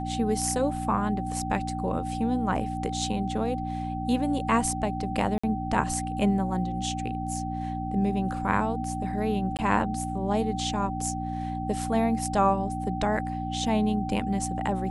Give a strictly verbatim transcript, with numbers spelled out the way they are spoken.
She was so fond of the spectacle of human life that she enjoyed even the aspect of gathering dusk in the London streets. The moving crowds, the hurrying cabs, the lighted shops, the flaring stalls, the dark, shining dampness of everything.